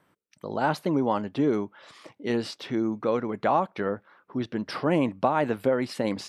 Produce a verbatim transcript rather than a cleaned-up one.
The last thing we want to do is to go to a doctor who's been trained by the very same